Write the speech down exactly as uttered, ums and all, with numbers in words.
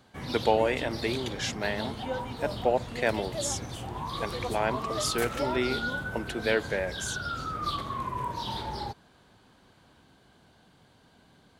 The boy and the Englishman had bought camels, and climbed uncertainly onto their backs.